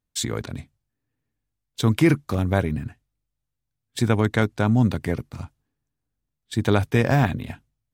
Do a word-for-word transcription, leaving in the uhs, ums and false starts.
sijoitani. Se on kirkkaan värinen. Sitä voi käyttää monta kertaa. Siitä lähtee ääniä.